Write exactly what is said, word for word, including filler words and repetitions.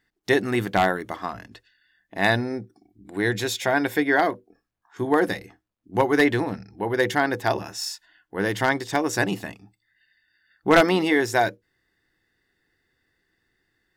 didn't leave a diary behind. And we're just trying to figure out, who were they? What were they doing? What were they trying to tell us? Were they trying to tell us anything? What I mean here is that